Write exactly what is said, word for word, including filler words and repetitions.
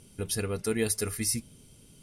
el Observatorio Astrofísico